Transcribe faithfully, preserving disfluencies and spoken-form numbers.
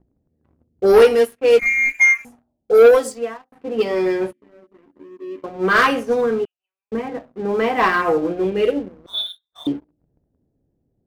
Oi, meus queridos. Hoje as crianças aprenderam mais um amigo numeral, o número vinte.